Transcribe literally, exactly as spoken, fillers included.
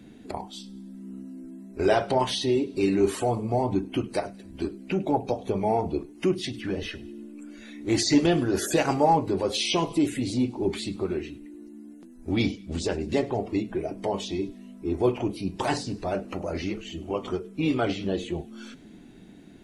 pense. La pensée est le fondement de tout acte, de tout comportement, de toute situation. Et c'est même le ferment de votre santé physique ou psychologique. Oui, vous avez bien compris que la pensée est votre outil principal pour agir sur votre imagination.